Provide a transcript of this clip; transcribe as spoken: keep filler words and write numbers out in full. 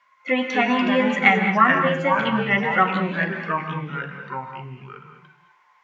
three Canadians and one recent immigrant from England.